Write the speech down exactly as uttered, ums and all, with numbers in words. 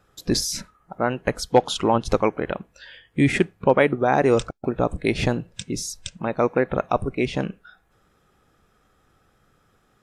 this run text box to launch the calculator. You should provide where your calculator application is. My calculator application